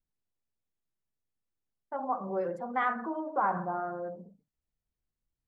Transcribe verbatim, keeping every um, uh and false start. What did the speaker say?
Xong mọi người ở trong Nam cứ toàn uh,